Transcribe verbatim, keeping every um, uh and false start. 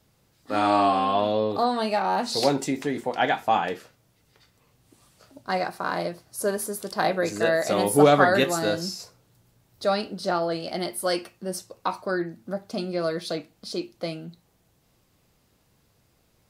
Oh. Oh my gosh. So one, two, three, four. I got five. I got five. So this is the tiebreaker. So and it's whoever the hard gets one. This. Joint jelly, and it's like this awkward rectangular shape shaped thing.